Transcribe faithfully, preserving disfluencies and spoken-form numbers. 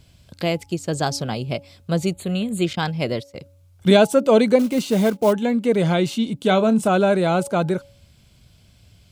कैद की सजा सुनाई है। मजीद सुनिए ज़ीशान हैदर से। रियासत ओरेगन के शहर पोर्टलैंड के रिहायशी इक्यावन साला रियाज कादिर